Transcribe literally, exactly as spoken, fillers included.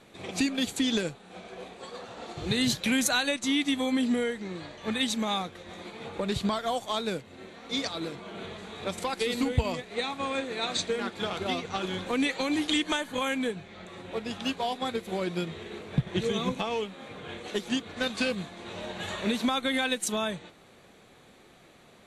Ziemlich viele. Und ich grüße alle die, die wo mich mögen. Und ich mag. Und ich mag auch alle. Eh alle. Das fragst du super. Mögen, jawohl, ja stimmt. Ja klar, ja. Die alle. Und ich, und ich liebe meine Freundin. Und ich liebe auch meine Freundin. Ich liebe den Paul. Ich liebe den Tim. Und ich mag euch alle zwei.